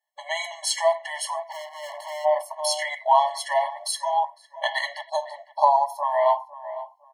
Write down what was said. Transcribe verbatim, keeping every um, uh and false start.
The main instructors were from Streetwise Driving School and Independent Paul Farrell.